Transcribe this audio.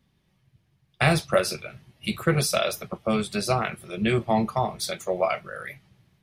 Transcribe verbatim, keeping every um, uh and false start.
As president, he criticized the proposed design for the new Hong Kong Central Library.